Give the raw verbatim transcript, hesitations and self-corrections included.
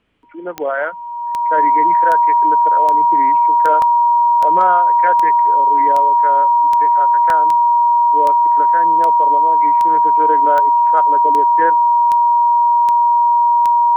نەبووایە کاریگەری خراپێک لەسەر ئەوانی تریش، چونکە ئەمە کاتێک ڕوویاوەکە پێکهاتەکان و کوتلەکانی ناو پەرلەمان گەیشتونەتە جۆرێک لە ئیتیفاق لەگەڵ یەکتر